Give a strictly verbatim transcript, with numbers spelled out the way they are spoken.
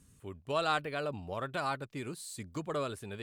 Football ఆటగాళ్ల మొరటు ఆటతీరు సిగ్గుపడవలసినది.